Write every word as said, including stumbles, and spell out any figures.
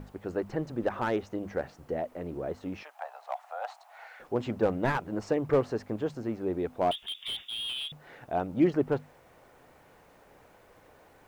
because they tend to be the highest interest debt anyway, so you should pay those off first. Once you've done that, then the same process can just as easily be applied. Um, usually